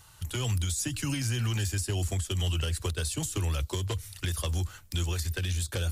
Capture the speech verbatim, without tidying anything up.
de sécuriser l'eau nécessaire au fonctionnement de leur exploitation. Selon la C O B, les travaux devraient s'étaler jusqu'à la